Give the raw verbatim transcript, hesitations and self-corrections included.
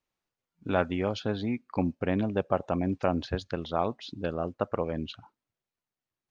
La diòcesi comprèn el departament francès dels Alps de l'Alta Provença.